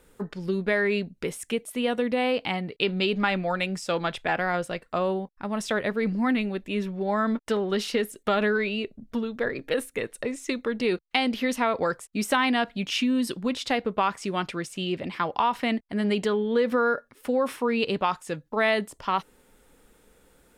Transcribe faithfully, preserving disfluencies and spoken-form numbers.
blueberry biscuits the other day, and it made my morning so much better. I was like, oh, I want to start every morning with these warm, delicious, buttery blueberry biscuits. I super do. And here's how it works. You sign up, you choose which type of box you want to receive and how often, and then they deliver for free a box of breads, pasta,